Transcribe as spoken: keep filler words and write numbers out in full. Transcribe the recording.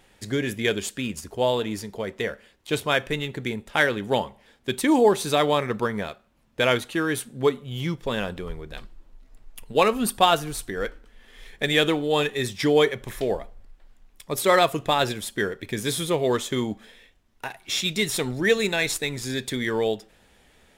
as good as the other speeds. The quality isn't quite there. Just my opinion, could be entirely wrong. The two horses I wanted to bring up that I was curious what you plan on doing with them. One of them is Positive Spirit, and the other one is Joy Epifora. Let's start off with Positive Spirit, because this was a horse who, uh, she did some really nice things as a two-year-old.